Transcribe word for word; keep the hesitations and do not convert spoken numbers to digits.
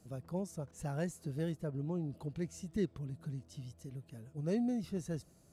vacances, ça reste véritablement une complexité pour les collectivités locales. On a une manifestation